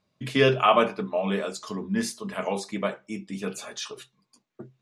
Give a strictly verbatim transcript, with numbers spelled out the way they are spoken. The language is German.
Umgekehrt arbeitete Morley als Kolumnist und Herausgeber etlicher Zeitschriften.